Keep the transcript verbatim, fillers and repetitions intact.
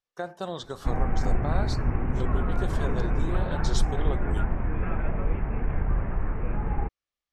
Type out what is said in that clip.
Canten els gafarrons de pas i el primer cafè del dia ens espera a la cuina.